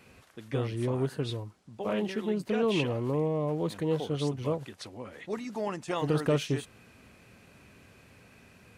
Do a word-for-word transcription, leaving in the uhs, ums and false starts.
Даже я высажал. Парень чуть не застрелил меня, но авось, конечно же, убежал. Вот расскажешь.